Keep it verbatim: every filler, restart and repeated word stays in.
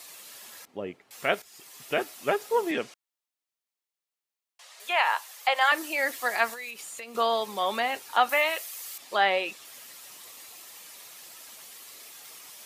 Like, that's, that's, that's gonna be a... Yeah, and I'm here for every single moment of it. Like,